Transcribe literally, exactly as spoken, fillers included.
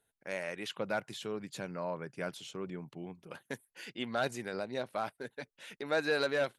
Eh, riesco a darti solo diciannove, ti alzo solo di un punto. Immagina la mia fa immagina la mia